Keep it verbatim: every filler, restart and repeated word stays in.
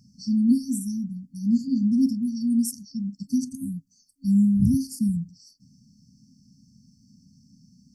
حنميها زيادة، يعني احنا عندنا طبيعة هو نسأل حد أكلت ايه؟ الموضوع فين؟